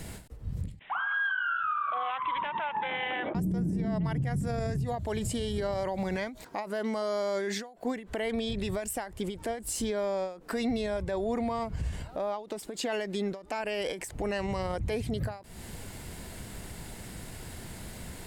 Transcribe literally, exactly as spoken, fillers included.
Activitatea de astăzi marchează Ziua Poliției Române. Avem jocuri, premii, diverse activități, câini de urmă, autospeciale din dotare, expunem tehnica.